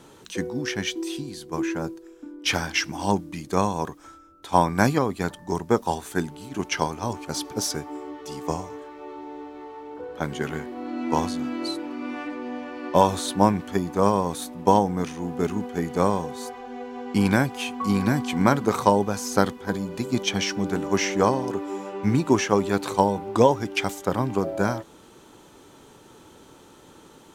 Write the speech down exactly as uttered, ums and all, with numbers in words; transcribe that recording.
که گوشش تیز باشد چشمها بیدار، تا نیاید گربه غافلگیر و چالاک از پس دیوار. پنجره باز است، آسمان پیداست، بام روبرو پیداست. اینک اینک مرد خواب از سرپریده چشم و دل هوشیار، می گشاید خوابگاه کفتران را در.